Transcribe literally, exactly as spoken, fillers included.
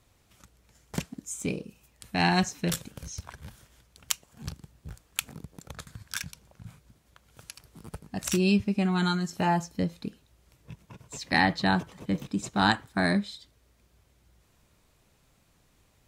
Let's see. Fast fifties. Let's see if we can win on this fast fifty. Scratch off the fifty spot first.